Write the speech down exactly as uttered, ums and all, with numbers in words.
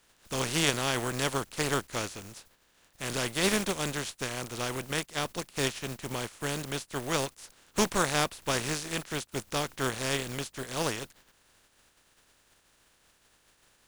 though he and I were never cater cousins, and I gave him to understand that I would make application to my friend Mister Wilkes, who perhaps by his interest with Doctor Hay and Mister Elliot